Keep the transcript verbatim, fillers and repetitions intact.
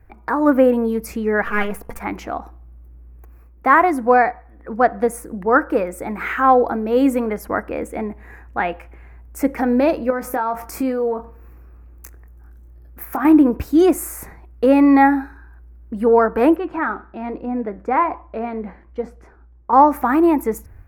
elevating you to your highest potential. That is where what this work is and how amazing this work is. And like to commit yourself to finding peace in your bank account and in the debt and just all finances.